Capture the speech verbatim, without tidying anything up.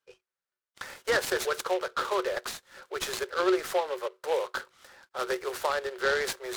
Yes, there's what's called a codex, which is an early form of a book uh, that you'll find in various museums.